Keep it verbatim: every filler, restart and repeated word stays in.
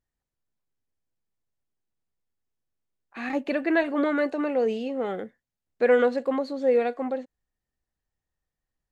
Ay, creo que en algún momento me lo dijo, pero no sé cómo sucedió la conversación.